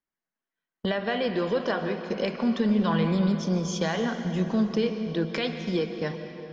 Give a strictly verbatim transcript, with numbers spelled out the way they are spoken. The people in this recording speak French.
La vallée de Retaruk est contenue dans les limites initiales du comté de Qaitiaq.